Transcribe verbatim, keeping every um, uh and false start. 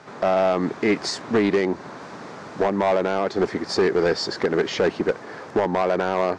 Um, it's reading one mile an hour. I don't know if you can see it with this, it's getting a bit shaky, but one mile an hour,